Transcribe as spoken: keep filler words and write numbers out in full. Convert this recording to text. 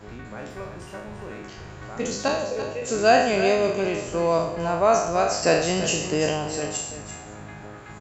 переставьте заднее левое колесо на ваз двадцать один четырнадцать